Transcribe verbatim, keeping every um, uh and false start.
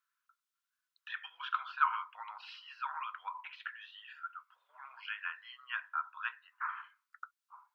Desbrousses conserve pendant six ans le droit exclusif de prolonger la ligne à Bray et Nu.